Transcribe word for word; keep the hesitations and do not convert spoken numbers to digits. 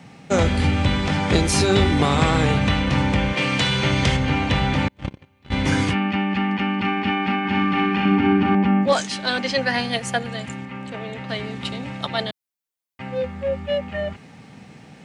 Look into mine. Watch an audition for Hey Hey It's Saturday. Do you want me to play you a tune? Up my nose.